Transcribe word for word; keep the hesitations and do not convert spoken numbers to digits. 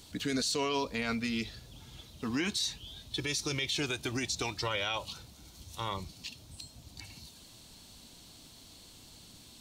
between the soil and the, the roots to basically make sure that the roots don't dry out. Um,